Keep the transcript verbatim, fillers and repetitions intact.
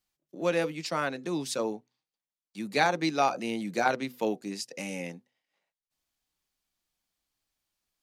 whatever you're trying to do. So you got to be locked in. You got to be focused. And